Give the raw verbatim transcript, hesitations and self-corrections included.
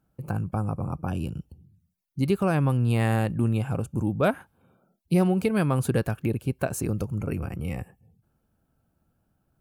tanpa ngapa-ngapain. Jadi kalau emangnya dunia harus berubah, ya mungkin memang sudah takdir kita sih untuk menerimanya.